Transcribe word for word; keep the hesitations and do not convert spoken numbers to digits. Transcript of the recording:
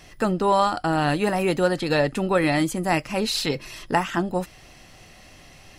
更多呃越来越多的这个中国人现在开始来韩国。